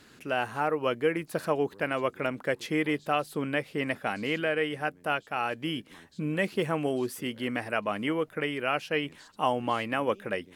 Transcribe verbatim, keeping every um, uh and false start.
له هر وګړي څخه غوښتنه وکړم چې چیرې تاسو نښې نښانې لرئ حتی که عادي نښې هم اوسیږي مهرباني وکړئ راشئ او معاینه وکړئ